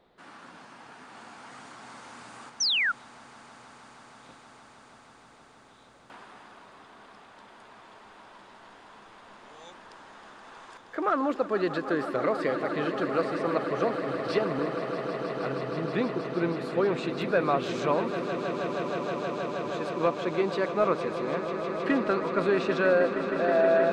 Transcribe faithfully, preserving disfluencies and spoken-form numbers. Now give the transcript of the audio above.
Come on, można powiedzieć, że to jest Rosja. Takie rzeczy w Rosji są na porządku dziennym, ale w budynku, w którym swoją siedzibę ma rząd, to jest chyba przegięcie jak na Rosję, co nie? Film ten okazuje się, że e